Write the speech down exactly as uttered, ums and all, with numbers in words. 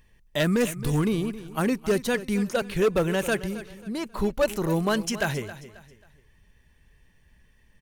M S Dhoni आणि त्याच्या टीमचा खेळ बघण्यासाठी मी खूपच रोमांचित आहे.